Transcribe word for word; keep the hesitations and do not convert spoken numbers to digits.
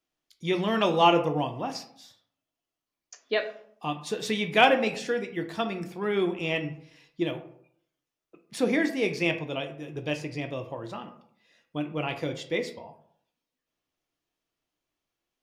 you learn a lot of the wrong lessons. Yep. Um, so, so you've got to make sure that you're coming through and, you know, so here's the example that I, the, the best example of horizontal. When, when I coached baseball,